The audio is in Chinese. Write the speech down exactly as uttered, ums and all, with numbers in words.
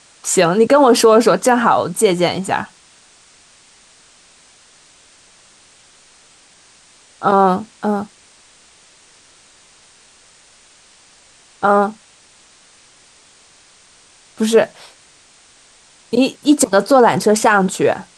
行，你跟我说说，正好借鉴一下。嗯嗯嗯，不是，你一整个坐缆车上去。